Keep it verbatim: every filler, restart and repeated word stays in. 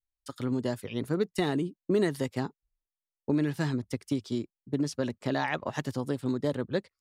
ثقل المدافعين. فبالتالي من الذكاء ومن الفهم التكتيكي بالنسبة لك كلاعب أو حتى توظيف المدرب لك